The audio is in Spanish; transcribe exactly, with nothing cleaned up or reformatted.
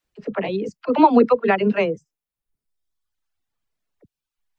Fue por ahí, fue como muy popular en redes.